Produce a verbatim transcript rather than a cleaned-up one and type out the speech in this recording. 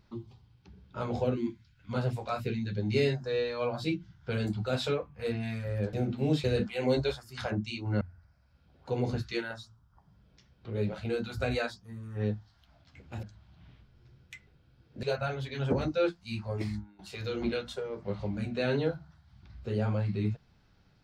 a lo mejor más enfocada hacia lo independiente o algo así, pero en tu caso, eh, en tu música, desde el primer momento se fija en ti. Una, ¿cómo gestionas? Porque imagino que tú estarías eh, tal, no sé qué, no sé cuántos, y con, si es dos mil ocho, pues con veinte años, te llaman y te dicen